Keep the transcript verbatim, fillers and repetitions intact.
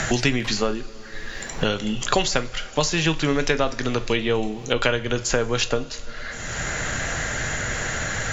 último episódio. Um, como sempre, vocês ultimamente têm dado grande apoio e eu, eu quero agradecer bastante.